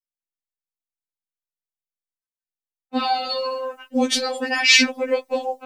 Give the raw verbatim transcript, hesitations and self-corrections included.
我知道回答是或者否。